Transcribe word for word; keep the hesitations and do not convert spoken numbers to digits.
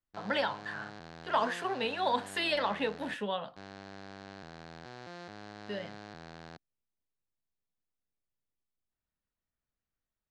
管不了他，就老师说了没用，所以老师也不说了。对。